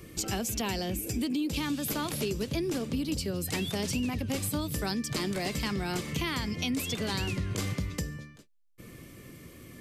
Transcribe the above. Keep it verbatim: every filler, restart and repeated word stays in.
Of stylus. The new Canva Selfie with inbuilt beauty tools and thirteen megapixel front and rear camera. Can Instaglam.